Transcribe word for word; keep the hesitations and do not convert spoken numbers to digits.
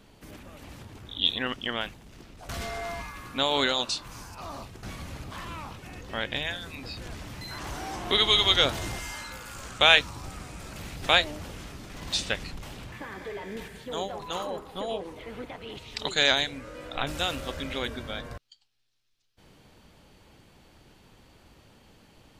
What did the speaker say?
You're, you're mine. No, you don't. Alright, and... Booga booga booga! Bye! Bye! Stick. No, no, no! Okay, I'm... I'm done. Hope you enjoyed. Goodbye.